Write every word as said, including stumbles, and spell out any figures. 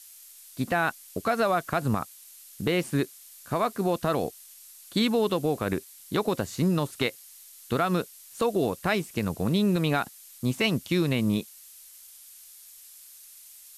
ギター岡澤一馬、ベース川久保太郎、キーボードボーカル横田慎之介、ドラム十郷大輔のごにん組がにせんきゅうねんに